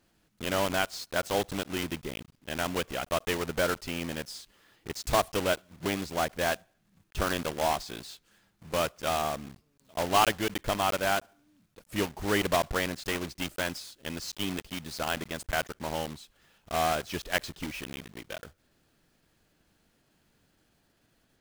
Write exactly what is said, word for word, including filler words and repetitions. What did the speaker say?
You know, and that's that's ultimately the game. And I'm with you. I thought they were the better team, and it's it's tough to let wins like that turn into losses. But um, a lot of good to come out of that. I feel great about Brandon Staley's defense and the scheme that he designed against Patrick Mahomes. Uh, it's just execution needed to be better.